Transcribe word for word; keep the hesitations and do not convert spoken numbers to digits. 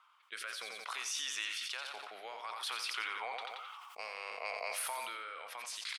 de façon précise et efficace pour pouvoir raccourcir le cycle de vente en, en, en, fin, de, en fin de cycle.